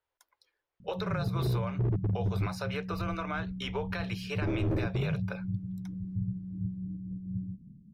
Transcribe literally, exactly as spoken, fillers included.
Otros rasgos son ojos más abiertos de lo normal y boca ligeramente abierta.